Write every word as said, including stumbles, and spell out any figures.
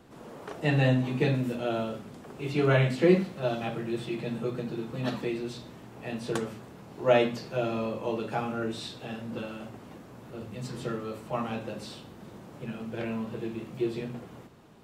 And then you can, uh, if you're writing straight uh, MapReduce, you can hook into the cleanup phases and sort of write uh, all the counters and uh, in some sort of a format that's, you know, better than what Hadoop gives you.